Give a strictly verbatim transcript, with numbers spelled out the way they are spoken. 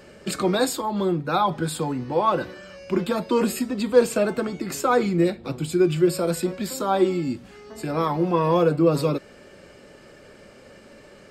Eles começam a mandar o pessoal embora porque a torcida adversária também tem que sair, né? A torcida adversária sempre sai, sei lá, uma hora, duas horas